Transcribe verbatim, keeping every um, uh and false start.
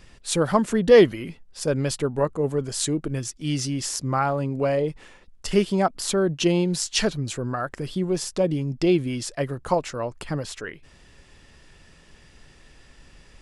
"Sir Humphrey Davy," said Mister Brooke over the soup in his easy, smiling way, taking up Sir James Chetham's remark that he was studying Davy's agricultural chemistry.